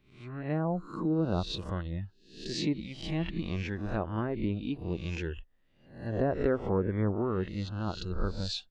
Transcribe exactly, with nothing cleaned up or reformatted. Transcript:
I'll cool it up, Sophronia, to see that you can't be injured without my being equally injured, and that therefore the mere word is not to the purpose.